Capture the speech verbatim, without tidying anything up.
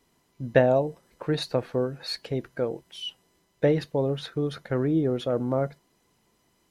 Bell, Christopher, scapegoats: Baseballers whose careers are marked